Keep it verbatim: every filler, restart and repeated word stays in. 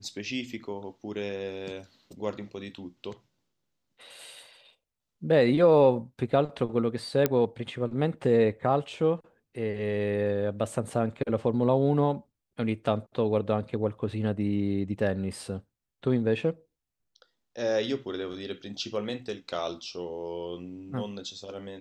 specifico oppure guardi un po' di tutto? Beh, io più che altro quello che seguo principalmente è calcio e abbastanza anche la Formula uno e ogni tanto guardo anche qualcosina di, di tennis. Tu invece? Eh, io pure devo dire principalmente il calcio, Ah, non necessariamente